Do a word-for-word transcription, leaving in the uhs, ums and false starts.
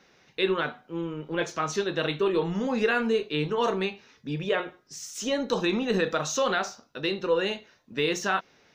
Era una, un, una expansión de territorio muy grande, enorme. Vivían cientos de miles de personas dentro de, de esa